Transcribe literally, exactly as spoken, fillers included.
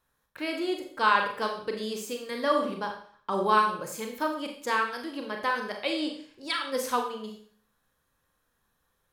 Credit card ꯀꯝꯄꯅꯤꯁꯤꯡꯅ ꯂꯧꯔꯤꯕ ꯑꯋꯥꯡꯕ ꯁꯦꯟꯐꯝꯒꯤ ꯆꯥꯡ ꯑꯗꯨꯒꯤ ꯃꯇꯥꯡꯗ ꯑꯩ ꯌꯥꯝꯅ ꯁꯥꯎꯅꯤꯡꯢ ꯫